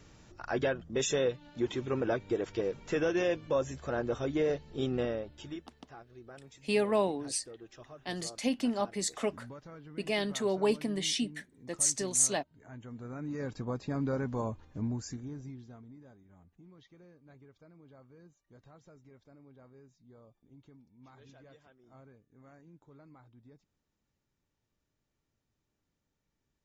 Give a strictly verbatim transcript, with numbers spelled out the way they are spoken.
اگر بشه یوتیوب رو ملاک گرفت که تعداد بازدید کننده های این کلیپ تقریبا He arose and taking up his crook began to awaken the sheep that still slept. انجام دادن یه ارتباطی هم داره با موسیقی زیرزمینی در ایران. این مشکل نگرفتن مجوز یا ترس از گرفتن مجوز یا اینکه محدودیت آره و این کلا محدودیت